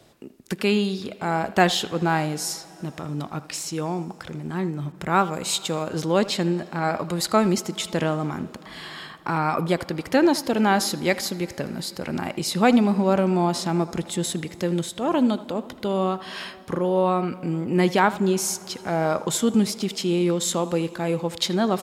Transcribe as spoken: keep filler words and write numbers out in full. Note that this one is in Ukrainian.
Такий а, теж одна із, напевно, аксіом кримінального права, що злочин а, обов'язково містить чотири елементи. А, об'єкт-об'єктивна сторона, суб'єкт-суб'єктивна сторона. І сьогодні ми говоримо саме про цю суб'єктивну сторону, тобто про наявність а, осудності в тієї особи, яка його вчинила,